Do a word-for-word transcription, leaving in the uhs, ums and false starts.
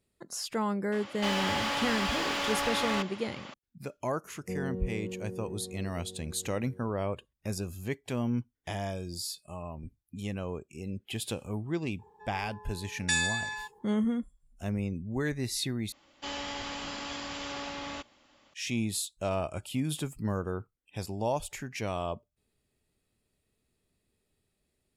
stronger than Karen Page, especially in the beginning. The arc for Karen Page I thought was interesting, starting her out as a victim, as, um, you know, in just a, a really bad position in life. Mm-hmm. I mean, where this series... She's uh, accused of murder, has lost her job,